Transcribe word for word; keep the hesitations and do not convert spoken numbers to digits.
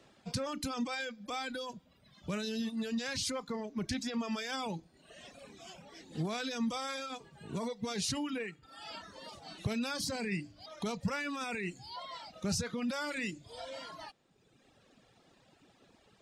Watoto ambaye bado wananyonyeshwa kwa matiti ya mama yao, wale ambayo wako kwa shule, kwa nursery, kwa primary, kwa secondary,